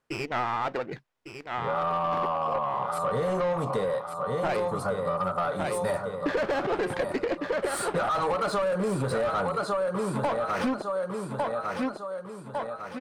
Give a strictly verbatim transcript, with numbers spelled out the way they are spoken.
いいなーって感じ。いいなー。いやー、そう映画を見て、そう映画を見て、なかなかいいですね。そうですかね。いや、あの、私は見に行きました、映画館に。私は見に行きました、映画館に。私は見に行きました、映画館に。私は見に行きました、映画館に。